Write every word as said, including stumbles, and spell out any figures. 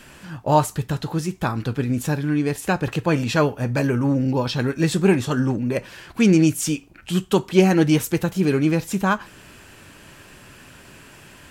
Ho aspettato così tanto per iniziare l'università, perché poi il liceo è bello lungo, cioè le superiori sono lunghe, quindi inizi tutto pieno di aspettative l'università.